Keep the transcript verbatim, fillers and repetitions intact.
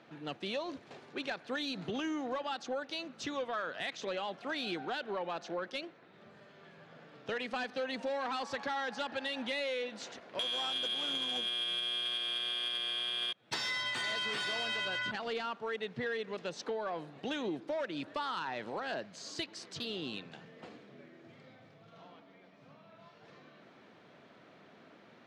in the field. We got three blue robots working, two of our, actually all three red robots working. thirty-five thirty-four, House of Cards up and engaged over on the blue. As we go into the tele-operated period with a score of blue forty-five, red sixteen.